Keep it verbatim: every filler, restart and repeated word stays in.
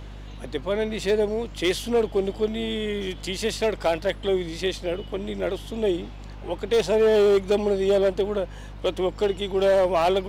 మద్యపాన నిషేధము చేస్తున్నాడు, కొన్ని కొన్ని తీసేసినాడు, కాంట్రాక్ట్లో తీసేసినాడు, కొన్ని నడుస్తున్నాయి. ఒకటేసారి ఎగ్జామ్ తీయాలంటే కూడా ప్రతి ఒక్కరికి కూడా వాళ్ళకు